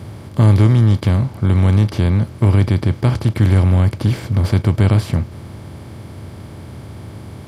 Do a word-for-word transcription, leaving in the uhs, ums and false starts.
Un dominicain, le moine Étienne, aurait été particulièrement actif dans cette opération.